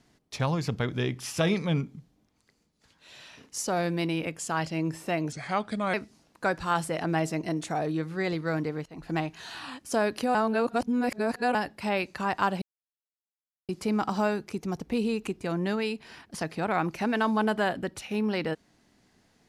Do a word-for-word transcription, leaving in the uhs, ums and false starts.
Tell us about the excitement. So many exciting things. How can I go past that amazing intro? You've really ruined everything for me. So, kia ora kei kai arahi tima aho, ki te matapihi, ki te o nui. So, kia ora, I'm Kim and I'm one of the, the team leaders.